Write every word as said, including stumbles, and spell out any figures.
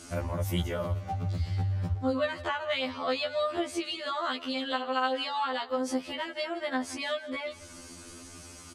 Hermosillo. Muy buenas tardes. Hoy hemos recibido aquí en la radio a la consejera de Ordenación del